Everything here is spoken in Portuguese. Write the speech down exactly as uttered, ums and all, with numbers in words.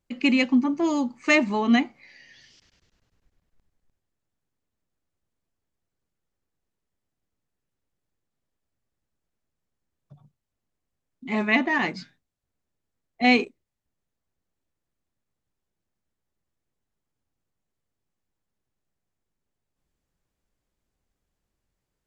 queria com tanto fervor, né? É verdade. É,